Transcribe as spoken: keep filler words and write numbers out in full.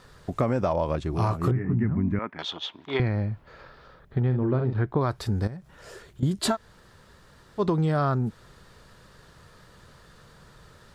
국감에 나와가지고 아, 이게, 이게 문제가 됐었습니다. 예, 굉장히 논란이 될 것 같은데 이 차 동의안